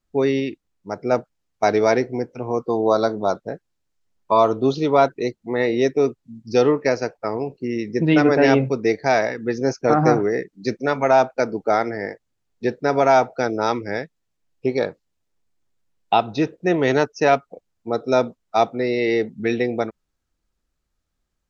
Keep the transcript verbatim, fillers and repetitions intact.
कोई मतलब पारिवारिक मित्र हो तो वो अलग बात है। और दूसरी बात, एक मैं ये तो जरूर कह सकता हूँ कि जी जितना मैंने बताइए। आपको देखा है बिजनेस हाँ करते हाँ। हुए, जितना बड़ा आपका दुकान है, जितना बड़ा आपका नाम है, ठीक है, आप जितने मेहनत से आप मतलब आपने ये बिल्डिंग